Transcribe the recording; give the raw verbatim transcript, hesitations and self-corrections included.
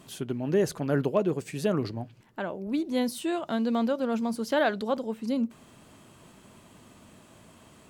se demander, est-ce qu'on a le droit de refuser un logement ? Alors oui, bien sûr, un demandeur de logement social a le droit de refuser une